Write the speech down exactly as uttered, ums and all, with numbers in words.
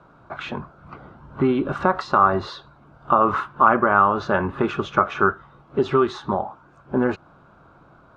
action. The effect size of eyebrows and facial structure is really small, and there's